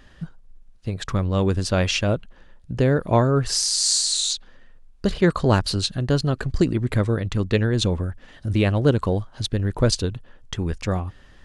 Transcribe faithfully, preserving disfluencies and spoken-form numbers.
Things swam low with his eyes shut. There are s... But here collapses and does not completely recover until dinner is over, and the analytical has been requested to withdraw.